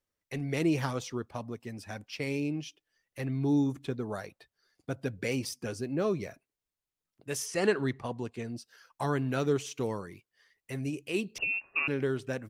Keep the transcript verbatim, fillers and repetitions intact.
and many House Republicans have changed and moved to the right, but the base doesn't know yet. The Senate Republicans are another story, and the eighteen senators that